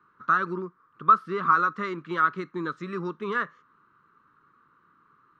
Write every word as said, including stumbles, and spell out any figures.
है गुरु। तो बस ये हालत है, इनकी आंखें इतनी नशीली होती हैं